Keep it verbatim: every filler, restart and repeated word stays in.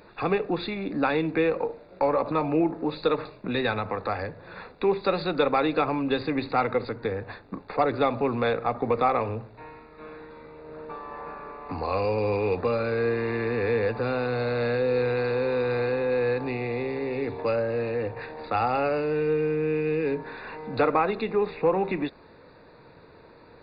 हमें उसी लाइन पे और अपना मूड उस तरफ ले जाना पड़ता है। तो उस तरह से दरबारी का हम जैसे विस्तार कर सकते हैं। फॉर एग्जाम्पल मैं आपको बता रहा हूं, मो ब ध नि प सा, दरबारी की जो स्वरों की